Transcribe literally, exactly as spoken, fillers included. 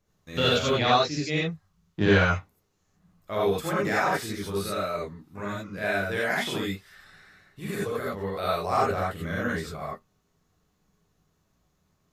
The Twin Galaxies game? Yeah. Oh, well, Twin Galaxies was uh, run. Uh, they're actually, you could look up a lot of documentaries about